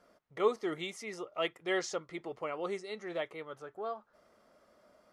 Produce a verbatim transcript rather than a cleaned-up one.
go through, he sees, like, there's some people point out, well, he's injured that game. It's like, well,